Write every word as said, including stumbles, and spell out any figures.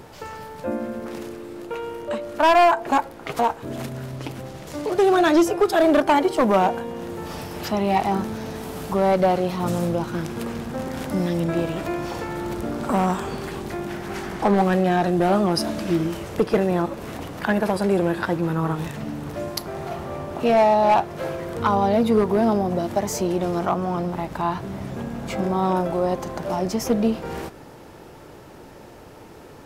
Eh, Rara, Rara, Rara. Lu di mana aja sih? Gue cariin dari tadi coba. Sorry ya, El. Gue dari halaman belakang. Menangin diri. Ah, uh, omongannya Ren Bella nggak usah dipikirin, El. Kan kita tahu sendiri mereka kayak gimana orangnya. Ya, awalnya juga gue nggak mau baper sih denger omongan mereka. Cuma gue tetap aja sedih.